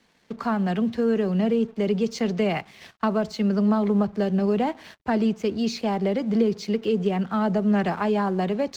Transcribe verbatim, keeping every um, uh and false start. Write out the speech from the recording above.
Dukanların töweregine reýtleri geçirdi. Habarçymyzyň maglumatlaryna görä, polisiýa işgärleri dilekçilik edýän adamlary, aýallary we